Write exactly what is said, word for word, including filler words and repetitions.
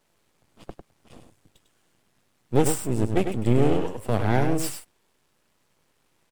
This is a big deal for Hans